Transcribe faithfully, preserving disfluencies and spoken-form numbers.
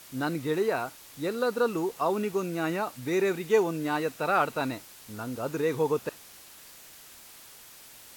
ನನ್ ಗೆಳೆಯ ಎಲ್ಲದ್ರಲ್ಲೂ ಅವನಿಗೊಂದ್ ನ್ಯಾಯ ಬೇರೆಯವ್ರಿಗೆ ಒಂದ್ ನ್ಯಾಯದ್ ತರ ಆಡ್ತಾನೆ, ನಂಗ್ ಅದ್ ರೇಗ್ ಹೋಗುತ್ತೆ.